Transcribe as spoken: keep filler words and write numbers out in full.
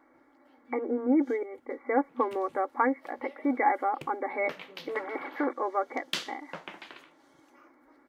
An inebriated sales promoter punched a taxi driver on the head in a dispute over cab fare.